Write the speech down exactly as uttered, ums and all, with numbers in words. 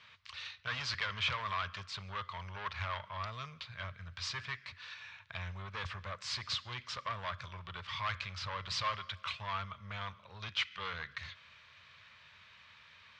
Now, years ago, Michelle and I did some work on Lord Howe Island out in the Pacific, and we were there for about six weeks. I like a little bit of hiking, so I decided to climb Mount Lichberg.